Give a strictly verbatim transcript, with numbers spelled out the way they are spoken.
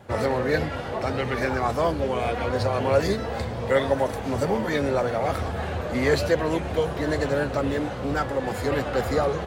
Lo hacemos bien, tanto el presidente Mazón como la alcaldesa de Moradí, pero que como nos hacemos bien en la Vega Baja. Y este producto tiene que tener también una promoción especial.